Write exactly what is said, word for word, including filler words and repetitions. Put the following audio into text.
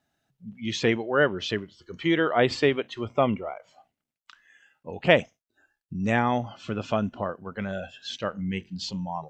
You save it wherever. Save it to the computer. I save it to a thumb drive. Okay, now for the fun part. We're going to start making some models.